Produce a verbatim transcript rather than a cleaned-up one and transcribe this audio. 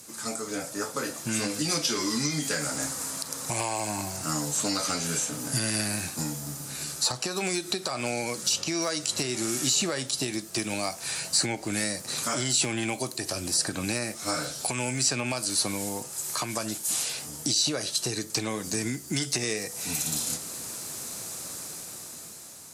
感覚じゃなくてやっぱりその命を生むみたいなね、あのそんな感じですよね。うんうん、先ほども言ってたあの地球は生きている、石は生きているっていうのがすごくね、はい、印象に残ってたんですけどね、はい、このお店のまずその看板に石は生きているっていうので見て、